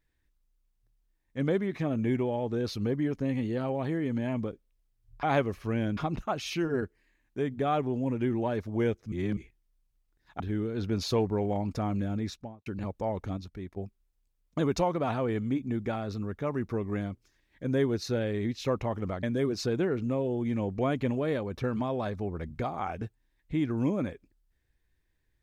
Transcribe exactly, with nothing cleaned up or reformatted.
And maybe you're kind of new to all this, and maybe you're thinking, yeah, well, I hear you, man, but I have a friend. I'm not sure that God will want to do life with me, who has been sober a long time now, and he's sponsored and helped all kinds of people. And we talk about how he would meet new guys in the recovery program, and they would say, he'd start talking about, and they would say, there is no, you know, blanking way I would turn my life over to God. He'd ruin it.